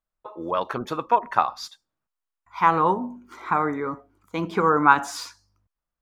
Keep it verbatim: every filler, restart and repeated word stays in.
welcome to the podcast. Hello, how are you? Thank you very much.